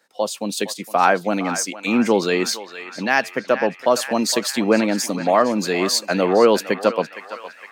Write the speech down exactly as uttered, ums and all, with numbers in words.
plus one sixty-five win against the Angels ace. The Nats picked up a plus one sixty win against the Marlins ace, and the Royals picked up a